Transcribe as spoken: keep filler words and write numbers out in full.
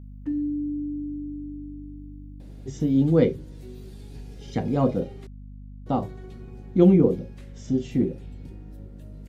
是因为想要的到拥有的失去了。